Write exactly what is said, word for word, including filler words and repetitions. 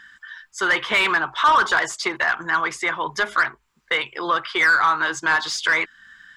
So they came and apologized to them. Now we see a whole different thing, look here on those magistrates.